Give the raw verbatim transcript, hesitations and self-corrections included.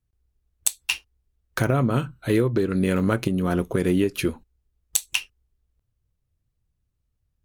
Karama aye obedo nino ma kinywalo kwede Yecu.